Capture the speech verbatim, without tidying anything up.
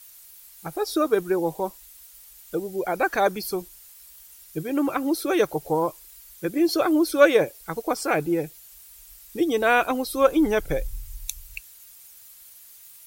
Afasuo bebree wɔ hɔ. Egugu adaka bi so. Ebinom ahosuo yɛ kɔkɔɔ. Ebi nso ahosuo yɛ akokɔsradeɛ. Ne nyinaa ahosuo nyɛ pɛ.